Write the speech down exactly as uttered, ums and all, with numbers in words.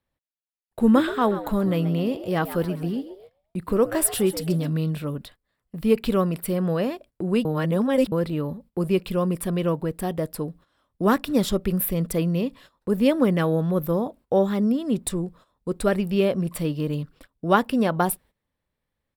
Kuma hau kona-inĩ ya borithi, ikũrũka straight nginya main road. Thiĩ kilomita ĩmwe, wane ũmare Borio, ũthiĩ kilomita mĩrongo ĩtandatũ. Wakinya shopping center-inĩ, ũthiĩ mwena wa ũmotho, o hanini tu, ũtwarithie mita igĩrĩ. Wakinya bus